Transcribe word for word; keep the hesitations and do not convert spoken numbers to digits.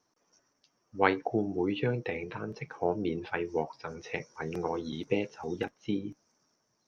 惠顧每張訂單即可免費獲贈赤米愛爾啤酒一支